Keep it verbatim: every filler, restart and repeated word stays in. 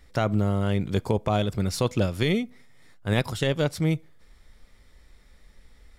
טאב ניין וקו-פיילוט מנסות להביא, אני רק חושב לעצמי,